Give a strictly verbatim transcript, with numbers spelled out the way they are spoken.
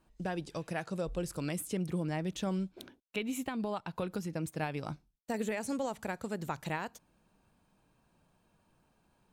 baviť o Krakove, o poľskom meste, druhom najväčšom. Kedy si tam bola a koľko si tam strávila? Takže ja som bola v Krakove dvakrát.